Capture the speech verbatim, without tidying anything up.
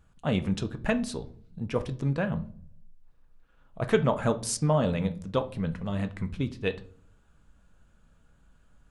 I even took a pencil and jotted them down. I could not help smiling at the document when I had completed it.